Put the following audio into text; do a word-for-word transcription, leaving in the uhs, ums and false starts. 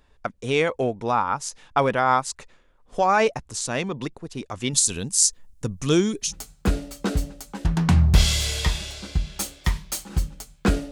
of air or glass, I would ask, why at the same obliquity of incidence, the blue...